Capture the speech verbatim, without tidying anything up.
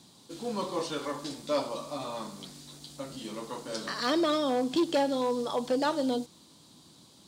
Como você racontava aqui, no Capela? Ah, não, aqui que era operava no